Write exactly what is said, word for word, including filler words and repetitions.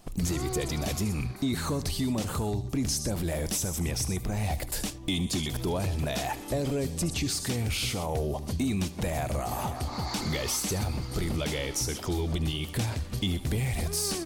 девять один один и Hot Humor Hall представляют совместный проект. Интеллектуальное эротическое шоу «Интеро». Гостям предлагается клубника и перец.